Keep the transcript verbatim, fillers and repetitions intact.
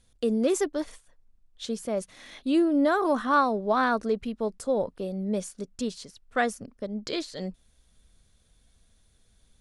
"Elizabeth," she says, "you know how wildly people talk in Miss Letitia's present condition."